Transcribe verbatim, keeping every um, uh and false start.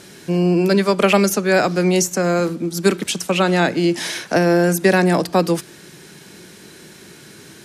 No nie wyobrażamy sobie, aby miejsce zbiórki, przetwarzania i e, zbierania odpadów